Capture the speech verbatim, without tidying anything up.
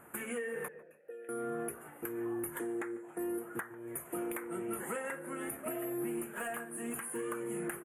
Yeah. And the reverend may be glad to see you.